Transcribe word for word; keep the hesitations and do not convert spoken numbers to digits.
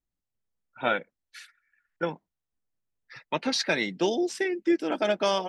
はい。でも、ま、確かに動線っていうとなかなか